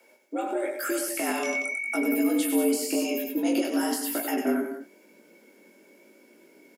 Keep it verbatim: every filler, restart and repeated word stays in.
Robert Christgau of The Village Voice gave Make It Last Forever